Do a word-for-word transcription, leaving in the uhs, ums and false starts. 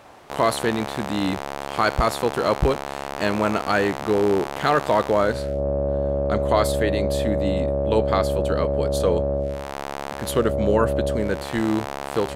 crossfading to the high-pass filter output, and when I go counterclockwise, I'm crossfading to the low-pass filter output. So you can sort of morph between the two filter